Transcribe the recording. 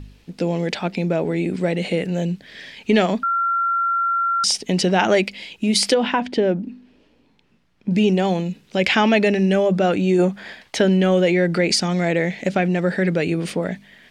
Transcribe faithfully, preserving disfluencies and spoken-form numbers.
the one we were talking about where you write a hit and then, you know, into that, like, you still have to be known. Like, how am I going to know about you to know that you're a great songwriter if I've never heard about you before?